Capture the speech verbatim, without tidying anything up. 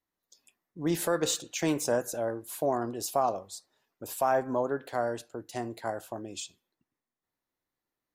Refurbished trainsets are formed as follows, with five motored cars per ten car formation.